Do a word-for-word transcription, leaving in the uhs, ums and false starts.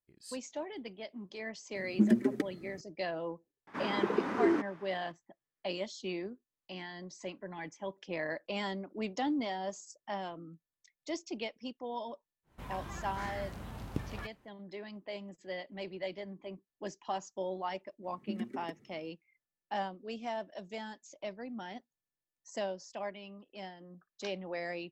We started the Getting Gear series a couple of years ago, and we partner with A S U and Saint Bernard's Healthcare. And we've done this um, just to get people outside, to get them doing things that maybe they didn't think was possible, like walking a five K. Um, we have events every month. So starting in January,